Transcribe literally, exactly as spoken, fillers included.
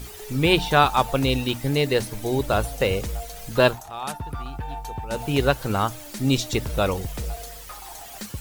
म्हेशा अपने लिखने दे सबूत आस्तै दरखास्त दी इक प्रति रखना निश्चित करो।